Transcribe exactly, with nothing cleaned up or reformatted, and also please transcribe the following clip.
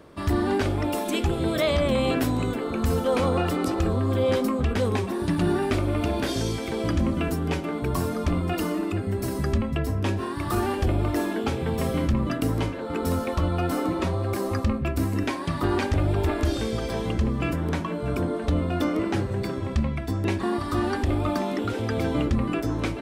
Tikure murudo, tikure murudo.